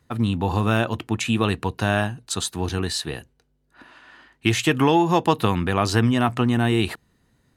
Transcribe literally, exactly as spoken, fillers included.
a v ní bohové odpočívali poté, co stvořili svět. Ještě dlouho potom byla země naplněna jejich